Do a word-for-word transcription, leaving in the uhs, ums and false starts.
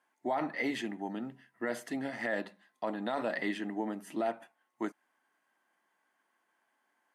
One Asian woman resting her head on another Asian woman's lap